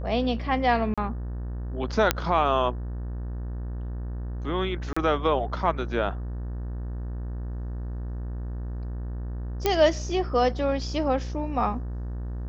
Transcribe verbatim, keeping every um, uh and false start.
喂，你看见了吗？我在看啊，不用一直在问，我看得见。这个西河就是西河书吗？